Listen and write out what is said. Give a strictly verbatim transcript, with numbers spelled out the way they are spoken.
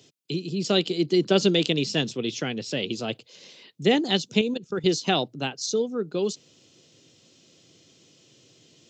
he, he's like, it, it doesn't make any sense what he's trying to say. He's like, then as payment for his help, that silver goes